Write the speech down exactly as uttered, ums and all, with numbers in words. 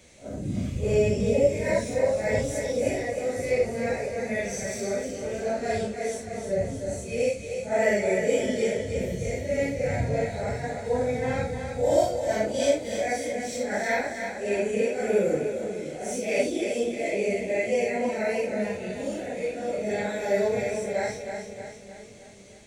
Eh, y en este caso, ahí se intenta entonces una penalización, y por lo tanto hay un país que para devolverle evidentemente a la condenada o también en caso de nacionalidad directo al euro. Así que ahí entraría, digamos, a ver con la actitud respecto de la mano de obra que se va a